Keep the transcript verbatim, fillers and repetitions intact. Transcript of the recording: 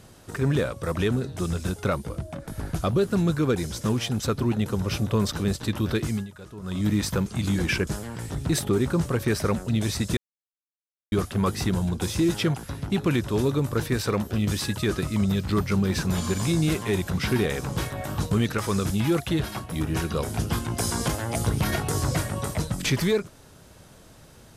Кремля проблемы Дональда Трампа. Об этом мы говорим с научным сотрудником Вашингтонского института имени Каттона, юристом Ильей Шапировым, историком, профессором университета в Нью-Йорке Максимом Мотусевичем и политологом, профессором университета имени Джорджа Мейсона в Виргинии Эриком Ширяевым. У микрофона в Нью-Йорке Юрий Жигал. В четверг